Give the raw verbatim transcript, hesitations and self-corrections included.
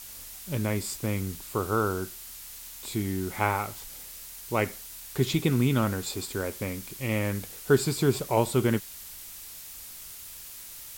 a nice thing for her to have. Like, because she can lean on her sister, I think. And her sister's also going to